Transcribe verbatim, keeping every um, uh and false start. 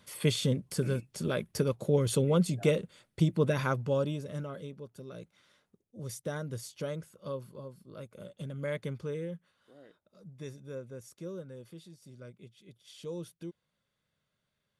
efficient to the to like to the core. So once you get people that have bodies and are able to like withstand the strength of of like a, an American player, right. the the the skill and the efficiency, like it it shows through.